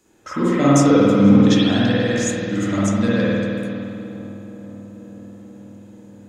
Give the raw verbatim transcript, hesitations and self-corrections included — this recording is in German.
Schulpflanze und vermutlich eine der ältesten Ölpflanzen der Welt.